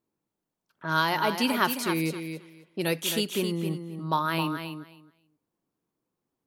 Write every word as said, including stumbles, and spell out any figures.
Uh, I did have to, you know, keep in mind